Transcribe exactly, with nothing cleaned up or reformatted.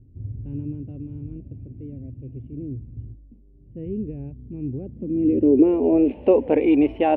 tanaman-tanaman seperti yang ada di sini, sehingga membuat pemilik rumah untuk berinisiatif